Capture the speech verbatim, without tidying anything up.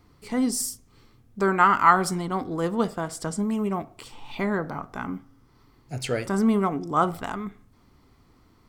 Because they're not ours and they don't live with us doesn't mean we don't care about them. That's right. Doesn't mean we don't love them.